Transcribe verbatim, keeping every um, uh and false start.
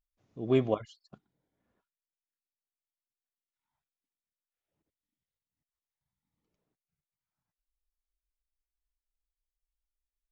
微博